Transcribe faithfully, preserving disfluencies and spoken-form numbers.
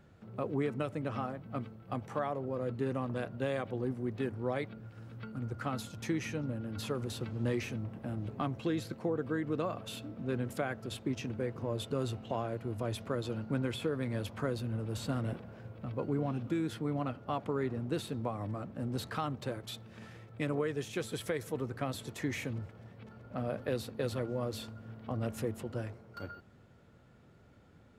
Uh, we have nothing to hide. I'm, I'm proud of what I did on that day. I believe we did right under the Constitution and in service of the nation. And I'm pleased the court agreed with us that, in fact, the speech and debate clause does apply to a vice president when they're serving as president of the Senate. Uh, but we want to do so, we want to operate in this environment, in this context, in a way that's just as faithful to the Constitution uh, as, as I was on that fateful day. Right.